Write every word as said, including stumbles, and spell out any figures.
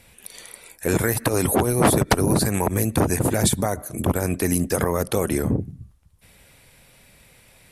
El resto del juego se produce en momentos de flashback durante el interrogatorio.